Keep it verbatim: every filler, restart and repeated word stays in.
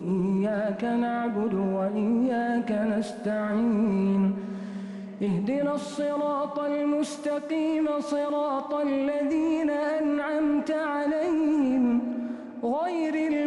إياك نعبد وإياك نستعين اهدنا الصراط المستقيم صراط الذين أنعمت عليهم غير